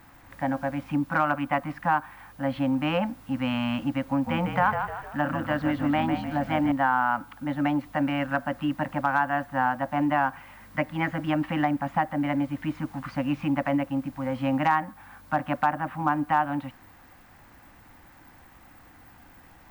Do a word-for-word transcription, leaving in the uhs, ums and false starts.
que no acabéssim, però la veritat és que la gent ve i ve contenta. Les rutes més o menys les hem de més o menys també repetir perquè a vegades depèn de quines havíem fet l'any passat, també era més difícil que ho seguissin, depèn de quin tipus de gent gran, perquè a part de fomentar